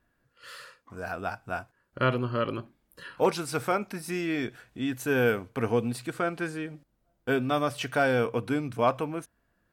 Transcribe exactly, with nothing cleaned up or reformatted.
Да, да, да. Гарно, гарно. Отже, це фентезі, і це пригодницьке фентезі. На нас чекає один-два томи.